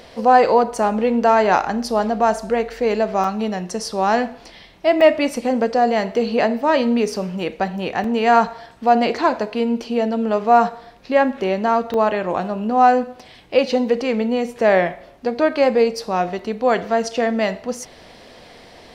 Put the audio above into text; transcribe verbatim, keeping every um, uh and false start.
vai ot cham ring daya an chuan bus brake fail awangin an che swal M A P second battalion te hi an va in mi somhni pahni an nia wa nei thak takin thi anom lova hliam te naw tuare ro anom nual H N V T minister Doctor K B Chwa V T board vice chairman pus